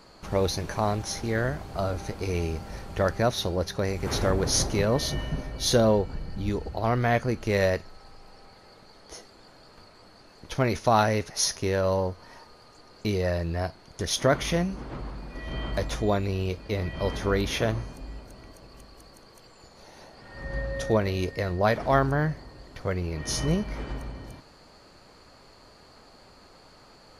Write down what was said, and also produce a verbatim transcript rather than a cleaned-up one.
pros and cons here of a Dark Elf. So let's go ahead and get started with skills. So you automatically get twenty-five skill in destruction, a twenty in alteration, twenty in light armor, twenty in sneak,